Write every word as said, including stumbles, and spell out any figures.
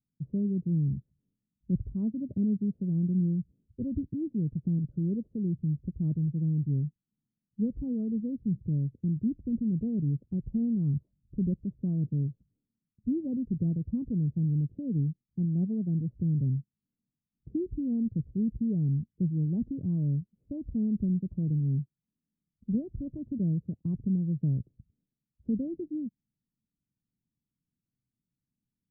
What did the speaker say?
fulfill your dreams. With positive energy surrounding you, it'll be easier to find creative solutions to problems around you. Your prioritization skills and deep thinking abilities are paying off, predict astrologers. Be ready to gather compliments on your maturity and level of understanding. two p.m. to three p.m. is your lucky hour, so plan things accordingly. Wear purple today for optimal results. For those of you